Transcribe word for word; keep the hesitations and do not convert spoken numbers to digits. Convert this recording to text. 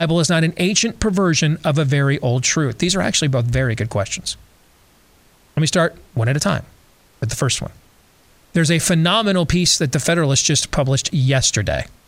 The Bible is not an ancient perversion of a very old truth? These are actually both very good questions. Let me start one at a time with the first one. There's a phenomenal piece that the Federalist just published yesterday.